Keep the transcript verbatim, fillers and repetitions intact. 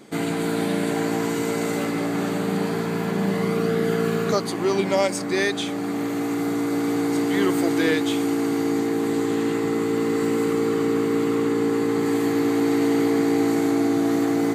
Cuts a really nice ditch. It's a beautiful ditch.